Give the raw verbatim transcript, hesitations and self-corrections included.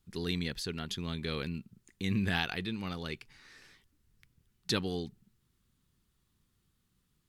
the Lamey episode not too long ago, and in that I didn't want to like double